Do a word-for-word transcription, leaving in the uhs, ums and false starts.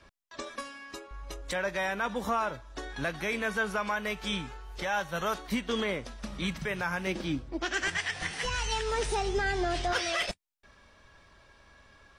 चढ़ गया ना बुखार, लग गई नजर जमाने की, क्या जरूरत थी तुम्हें ईद पे नहाने की। मुसलमानों तो